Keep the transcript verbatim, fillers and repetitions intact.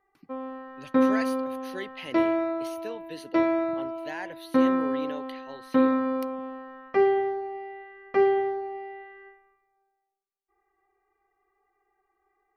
The crest of Tre Penne is still visible on that of San Marino Calcio.